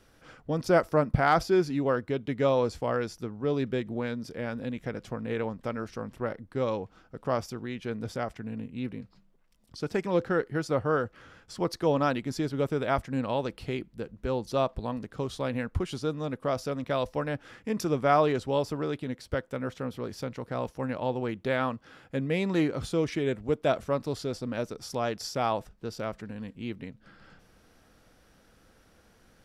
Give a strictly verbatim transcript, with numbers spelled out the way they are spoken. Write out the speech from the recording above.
Once that front passes, you are good to go as far as the really big winds and any kind of tornado and thunderstorm threat go across the region this afternoon and evening. So taking a look here, here's the H E R. So what's going on? You can see as we go through the afternoon, all the cape that builds up along the coastline here and pushes inland across Southern California into the valley as well. So really can expect thunderstorms really Central California all the way down, and mainly associated with that frontal system as it slides south this afternoon and evening.